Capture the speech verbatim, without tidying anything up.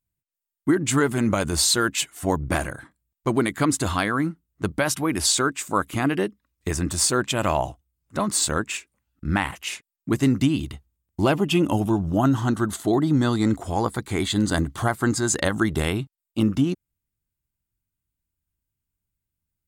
We're driven by the search for better. But when it comes to hiring, the best way to search for a candidate isn't to search at all. Don't search. Match with Indeed. Leveraging over one hundred forty million qualifications and preferences every day, Indeed